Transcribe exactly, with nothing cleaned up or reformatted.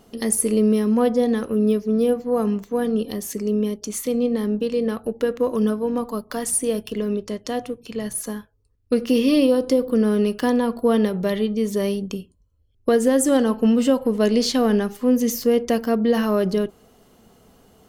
asilimia moja na unyevunyevu wa mvua ni asilimia tisini na mbili na upepo unavuma kwa kasi ya kilomita tatu kila saa. Wiki hii yote kunaonekana kuwa na baridi zaidi. Wazazi wanakumbushwa kuvalisha wanafunzi sweta kabla hawajatoka